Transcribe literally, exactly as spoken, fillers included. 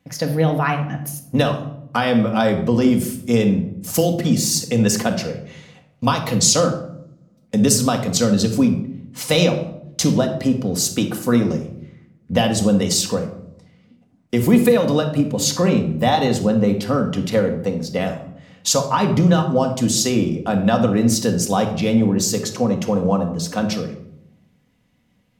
of real violence. No, I am. I believe in full peace in this country. My concern, and this is my concern, is if we fail to let people speak freely, that is when they scream. If we fail to let people scream, that is when they turn to tearing things down. So I do not want to see another instance like January sixth, twenty twenty-one in this country.